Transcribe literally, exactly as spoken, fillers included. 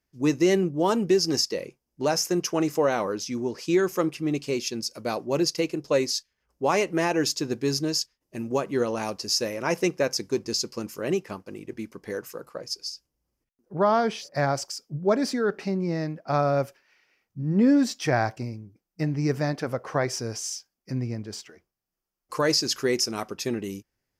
Within one business day, less than twenty-four hours, you will hear from communications about what has taken place, why it matters to the business, and what you're allowed to say. And I think that's a good discipline for any company to be prepared for a crisis. Raj asks, what is your opinion of newsjacking in the event of a crisis in the industry? Crisis creates an opportunity